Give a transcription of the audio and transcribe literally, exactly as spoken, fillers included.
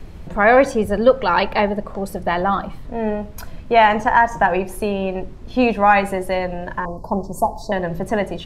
priorities look like over the course of their life. Mm. Yeah, and to add to that, we've seen huge rises in um, contraception and fertility